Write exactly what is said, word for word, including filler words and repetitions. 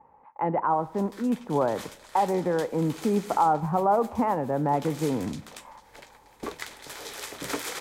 and Alison Eastwood, editor-in-chief of Hello Canada magazine.